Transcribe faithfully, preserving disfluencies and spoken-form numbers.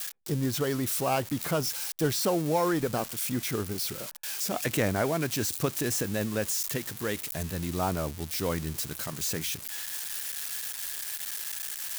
in the Israeli flag because they're so worried about the future of Israel. So again, I want to just put this and then let's take a break and then Ilana will join into the conversation.